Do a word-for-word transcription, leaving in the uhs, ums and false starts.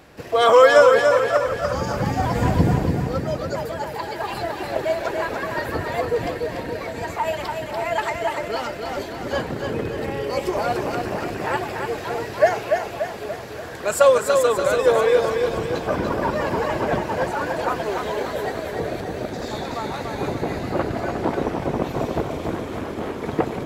Pues oye, oye, oye. نصور نصور